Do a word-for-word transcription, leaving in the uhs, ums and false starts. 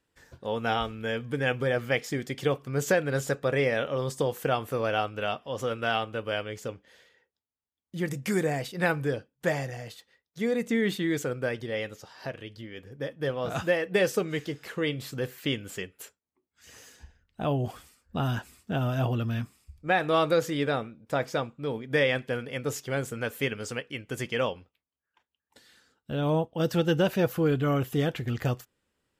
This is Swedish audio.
Och när han, när den börjar växa ut i kroppen. Men sen när den separerar och de står framför varandra. Och så den där andra börjar liksom You're the good Ash and I'm the bad Ash. Goody two shoes och den där grejen. Alltså herregud. Det, det, var, ja. det, det är så mycket cringe så det finns inte. Ja, oh, nej. Ja, jag håller med. Men å andra sidan, tacksamt nog, det är egentligen den enda sekvensen i den här filmen som jag inte tycker om. Ja, och jag tror att det är därför jag föredrar theatrical cut.